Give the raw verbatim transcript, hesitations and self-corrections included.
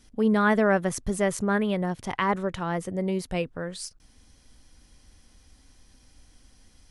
We neither of us possess money enough to advertise in the newspapers.